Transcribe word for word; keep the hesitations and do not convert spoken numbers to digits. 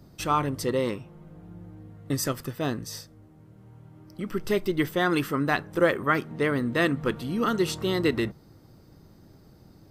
shot him today in self-defense. You protected your family from that threat right there and then, but do you understand that the